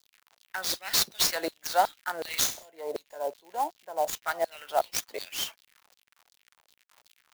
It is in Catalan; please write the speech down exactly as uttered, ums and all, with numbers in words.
Es va especialitzar en la història i literatura de l'Espanya dels Àustries.